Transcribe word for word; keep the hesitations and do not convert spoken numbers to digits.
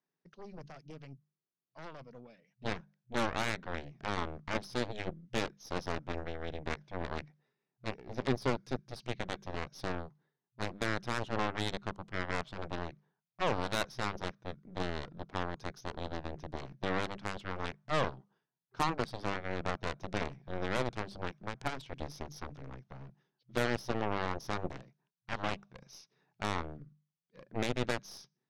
without giving all of it away. Yeah, no, I agree. Um, I've seen you bits as I've been rereading back through it. Like, like and so to, to speak a bit to that, so like there are times when I'll read a couple paragraphs and I'll be like, oh, well, that sounds like the, the, the politics that we live in today. There are other times where I'm like, oh, Congress is arguing about that today. And there are other times I'm like, my pastor just said something like that. Very similar on Sunday. I like this. Um, maybe that's